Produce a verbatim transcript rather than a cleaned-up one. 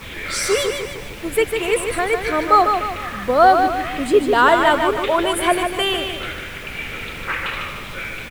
She, तुझे case खाणे थांबव. बघ, तुझी लाळ लागून ओले झाले ते.